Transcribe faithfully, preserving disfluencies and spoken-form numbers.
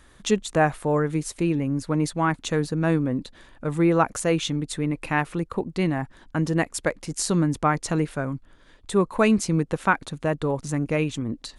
judged therefore of his feelings when his wife chose a moment of relaxation between a carefully cooked dinner and an expected summons by telephone to acquaint him with the fact of their daughter's engagement.